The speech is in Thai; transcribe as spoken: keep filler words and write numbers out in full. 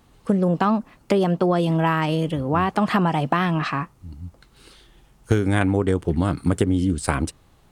คุณลุงต้องเตรียมตัวอย่างไรหรือว่าต้องทำอะไรบ้างอะคะคืองานโมเดลผมอะมันจะมีอยู่สาม